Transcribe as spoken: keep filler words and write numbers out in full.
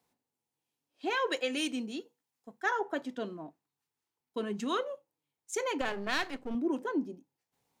heewɓe e leydi ndi ko karaw kaccutonno kono jooni sénégal naaɓe ko mburu tan jiɗi